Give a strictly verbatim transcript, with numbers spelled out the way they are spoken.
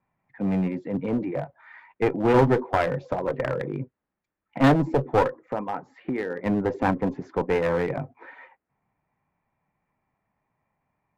communities in India. It will require solidarity and support from us here in the San Francisco Bay Area.